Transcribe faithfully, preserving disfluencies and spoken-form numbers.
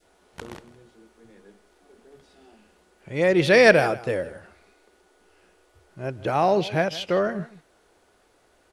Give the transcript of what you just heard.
He had his head out there. That doll's hat story.